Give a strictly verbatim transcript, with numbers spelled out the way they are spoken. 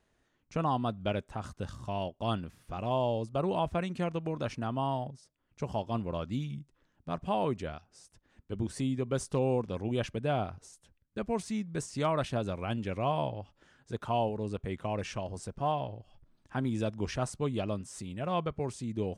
چون آمد بر تخت خاقان فراز، بر او آفرین کرد و بردش نماز. چو خاقان ورا دید بر پای جست، ببوسید و بسترد رویش به دست. بپرسید بسیارش از رنج راه، ز کار و ز پیکار شاه و سپاه. همی زد گشسب و یلان سینه را بپرسید و